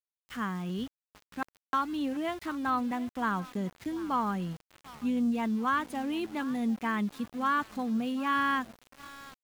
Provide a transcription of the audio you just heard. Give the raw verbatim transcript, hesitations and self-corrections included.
ไขเพราะมีเรื่องทำนองดังกล่าวเกิดขึ้นบ่อยยืนยันว่าจะรีบดำเนินการคิดว่าคงไม่ยาก